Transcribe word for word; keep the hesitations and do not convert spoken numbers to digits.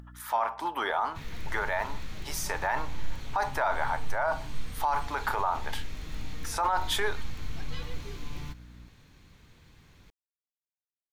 farklı duyan, gören, hisseden, hatta ve hatta farklı kılandır. Sanatçı